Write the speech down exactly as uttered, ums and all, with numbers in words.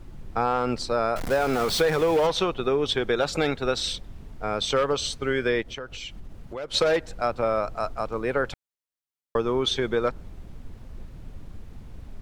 And uh, then I'll say hello also to those who will be listening to this uh, service through the church website at a, at a later time, for those who will be listening